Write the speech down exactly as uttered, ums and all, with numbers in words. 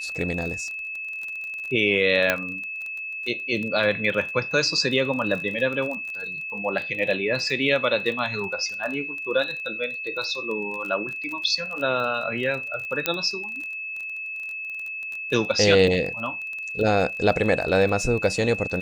criminales. Eh, eh, eh, a ver, mi respuesta a eso sería como en la primera pregunta, el- como la generalidad sería para temas educacionales y culturales, tal vez en este caso lo- la última opción o la había, ¿cuál era la segunda? Educación, Eh, ¿o no? la, la primera, la de más educación y oportunidades.